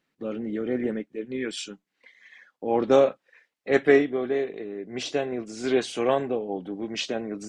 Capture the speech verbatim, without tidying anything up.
yörel yemeklerini yiyorsun. Orada epey böyle e, Michelin yıldızlı restoran da oldu. Bu Michelin yıldızlı